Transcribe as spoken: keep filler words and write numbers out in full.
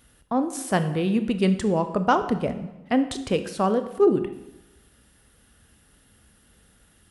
On Sunday, you begin to walk about again and to take solid food.